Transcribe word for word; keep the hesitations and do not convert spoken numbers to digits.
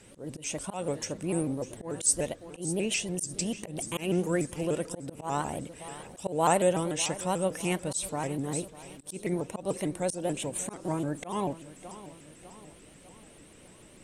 The Chicago Tribune reports that a nation's deep and angry political divide collided on a Chicago campus Friday night, keeping Republican presidential frontrunner Donald